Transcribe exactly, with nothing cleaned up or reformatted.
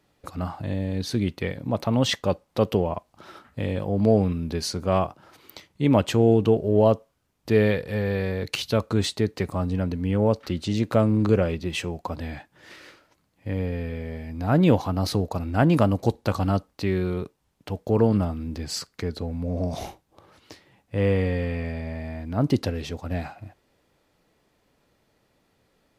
かな、えー、過ぎて、まあ楽しかったとは、えー、思うんですが、今ちょうど終わって、えー、帰宅してって感じなんで見終わっていちじかんぐらいでしょうかね。えー、何を話そうかな、何が残ったかなっていうところなんですけども、えー、なんて言ったらいいでしょうかね。